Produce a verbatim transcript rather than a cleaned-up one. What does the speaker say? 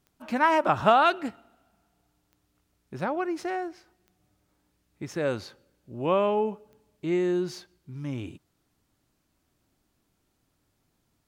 Can I have a hug? Is that what he says? He says, woe is me.